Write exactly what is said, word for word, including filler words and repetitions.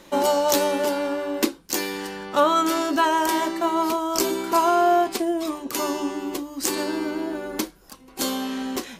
On the back of a cartoon coaster,